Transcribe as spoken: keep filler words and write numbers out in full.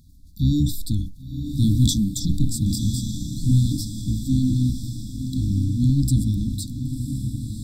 After the original tropic phases, create a very well-developed